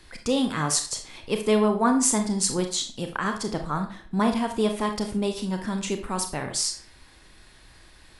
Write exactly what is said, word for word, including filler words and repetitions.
Ding asked if there were one sentence which, if acted upon, might have the effect of making a country prosperous.